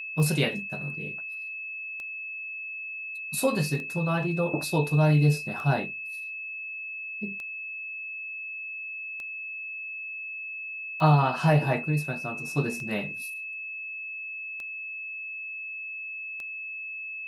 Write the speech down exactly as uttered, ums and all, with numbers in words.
オーストリアに行ったので、そうですね、隣の、そう、隣ですね、はい。えああ、はいはい、クリスマスの後、そうですね。